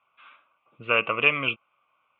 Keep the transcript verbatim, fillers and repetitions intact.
За это время между